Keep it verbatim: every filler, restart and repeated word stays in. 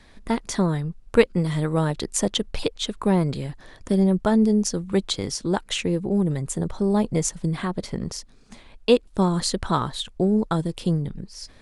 That time, Britain had arrived at such a pitch of grandeur that an abundance of riches, luxury of ornaments, and a politeness of inhabitants, it far surpassed all other kingdoms.